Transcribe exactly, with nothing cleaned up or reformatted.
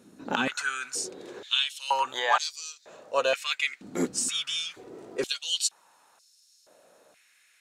iTunes, iPhone, yeah. whatever, or the fucking C D, if they're old